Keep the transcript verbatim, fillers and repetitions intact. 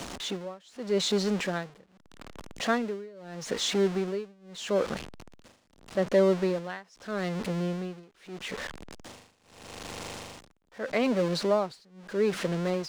She washed the dishes and dried them, trying to realize that she would be leaving this shortly, that there would be a last time in the immediate future. Her anger was lost in grief and amazement.